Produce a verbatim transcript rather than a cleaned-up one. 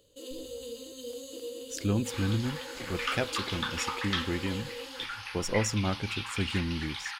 Sloan's liniment, with capsicum as a key ingredient, was also marketed for human use.